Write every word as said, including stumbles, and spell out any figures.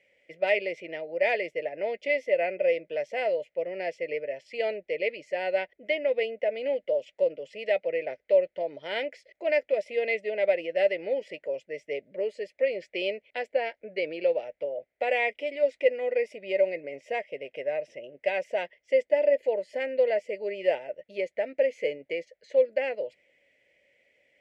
Los bailes inaugurales de la noche serán reemplazados por una celebración televisada de noventa minutos, conducida por el actor Tom Hanks, con actuaciones de una variedad de músicos, desde Bruce Springsteen hasta Demi Lovato. Para aquellos que no recibieron el mensaje de quedarse en casa, se está reforzando la seguridad y están presentes soldados.